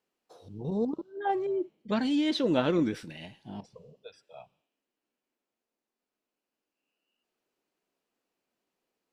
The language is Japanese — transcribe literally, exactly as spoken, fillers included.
こんなにバリエーションがあるんですね。あ、そうですか。